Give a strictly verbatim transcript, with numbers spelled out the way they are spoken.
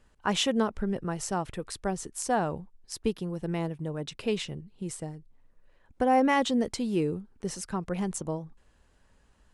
"I should not permit myself to express it so, speaking with a man of no education," he said. "But I imagine that to you this is comprehensible."